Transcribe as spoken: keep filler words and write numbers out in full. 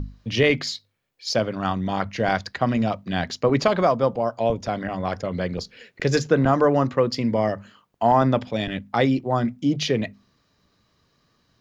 Jake's seven-round mock draft coming up next. But we talk about Built Bar all the time here on Locked On Bengals because it's the number one protein bar on the planet. I eat one each and